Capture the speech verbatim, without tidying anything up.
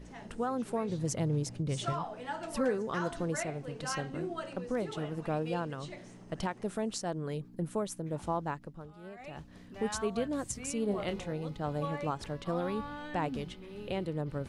well informed of his enemy's condition, threw, on the twenty-seventh of December, a bridge over the Garigliano, attacked the French suddenly, and forced them to fall back upon Gaeta, which they did not succeed in entering until they had lost artillery, baggage, and a number of